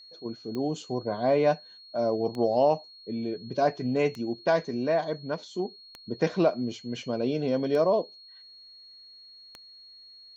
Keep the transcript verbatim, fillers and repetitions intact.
والفلوس والرعايه آه، والرعاه اللي بتاعت النادي وبتاعت اللاعب نفسه بتخلق مش مش ملايين، هي مليارات.